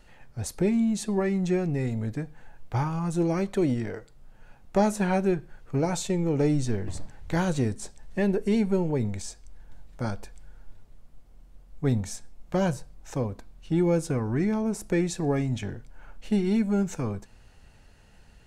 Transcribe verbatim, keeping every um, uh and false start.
a space ranger named Buzz Lightyear. Buzz had flashing lasers, gadgets, and even wings. But wings. Buzz thought he was a real space ranger. He even thought